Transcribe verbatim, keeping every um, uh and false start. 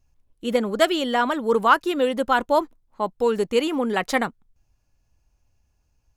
இதன் உதவியில்லாமல் ஒரு வாக்கியம் எழுது பார்ப்போம். அப்பொழுது தெரியும் உன் லட்சணம்.